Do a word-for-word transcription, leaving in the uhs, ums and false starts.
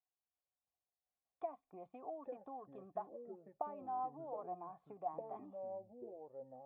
Käskyesi uusi tulkinta painaa vuorena sydäntäni.